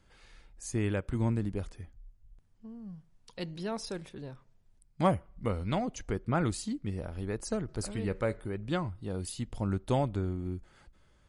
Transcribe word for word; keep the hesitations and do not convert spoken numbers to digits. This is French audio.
C'est la plus grande des libertés. Mmh. Être bien seul, tu veux dire? Ouais, bah non, tu peux être mal aussi, mais arriver à être seul. Parce ah qu'il n'y oui. a pas que être bien, il y a aussi prendre le temps de,